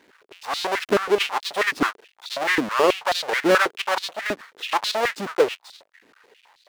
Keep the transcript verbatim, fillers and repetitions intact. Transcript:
যে অনুষ্ঠানগুলো হতে চলেছে সেগুলির নাম তারা বজায় রাখতে পারছে কিনা সবসময় চিন্তা হচ্ছে।